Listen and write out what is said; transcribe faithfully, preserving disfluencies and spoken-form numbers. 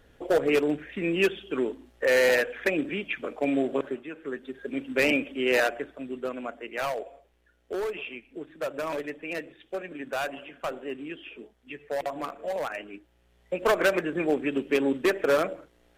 Ocorrer um sinistro é, sem vítima, como você disse, Letícia, muito bem, que é a questão do dano material, hoje o cidadão ele tem a disponibilidade de fazer isso de forma online. Um programa desenvolvido pelo Detran,